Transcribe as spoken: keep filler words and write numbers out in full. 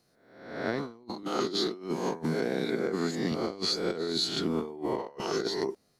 Everything else there is to walk.